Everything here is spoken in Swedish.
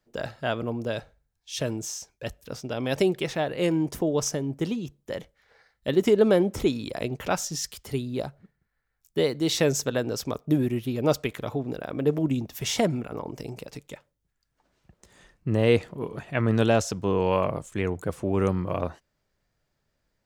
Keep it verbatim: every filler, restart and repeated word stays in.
det, även om det känns bättre och sånt där. Men jag tänker så här, en, två centiliter. Eller till och med en trea, en klassisk trea. Det, det känns väl ändå som att nu är det rena spekulationer där. Men det borde ju inte försämra någonting, kan jag tycka. Nej, och jag menar, läser på flera olika forum. Och